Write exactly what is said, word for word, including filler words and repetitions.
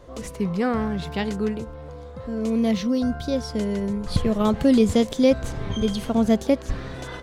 C'était bien, hein, j'ai bien rigolé. Euh, on a joué une pièce euh, sur un peu les athlètes, les différents athlètes.